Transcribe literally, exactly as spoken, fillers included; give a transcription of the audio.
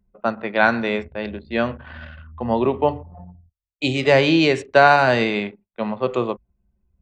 bastante grande esta ilusión como grupo. Y de ahí está, eh, que nosotros